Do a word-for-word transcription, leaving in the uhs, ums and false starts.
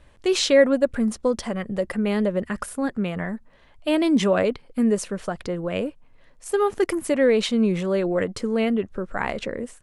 They shared with the principal tenant the command of an excellent manner, and enjoyed, in this reflected way, some of the consideration usually awarded to landed proprietors.